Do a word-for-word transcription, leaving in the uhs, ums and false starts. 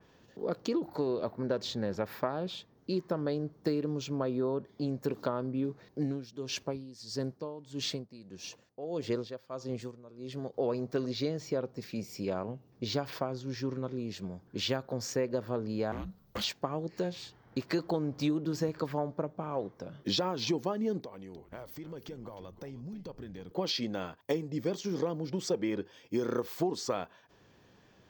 aquilo que a comunidade chinesa faz e também termos maior intercâmbio nos dois países, em todos os sentidos. Hoje eles já fazem jornalismo, ou a inteligência artificial já faz o jornalismo, já consegue avaliar as pautas e que conteúdos é que vão para a pauta. Já Giovanni Antônio afirma que Angola tem muito a aprender com a China em diversos ramos do saber e reforça